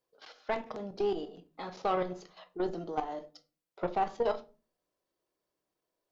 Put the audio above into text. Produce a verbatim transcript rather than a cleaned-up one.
Franklin Day and Florence Rosenblatt, Professor of